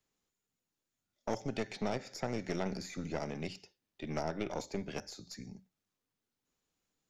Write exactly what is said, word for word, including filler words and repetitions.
Auch mit der Kneifzange gelang es Juliane nicht, den Nagel aus dem Brett zu ziehen.